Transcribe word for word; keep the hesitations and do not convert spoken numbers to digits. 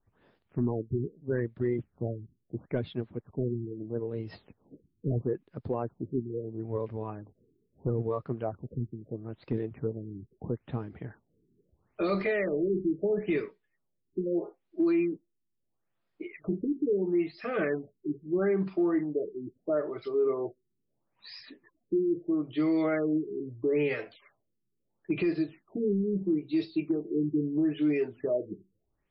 from our very brief uh, discussion of what's going on in the Middle East as it applies to humanity worldwide. So welcome, Doctor Pickens, and let's get into it in a quick time here. Okay, thank you. So we, particularly in these times, it's very important that we start with a little spiritual joy and dance, because it's too easy just to get into misery and sadness.